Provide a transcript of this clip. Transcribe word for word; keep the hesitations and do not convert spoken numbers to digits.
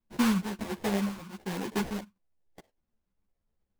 嗯，就是现在那个就是就是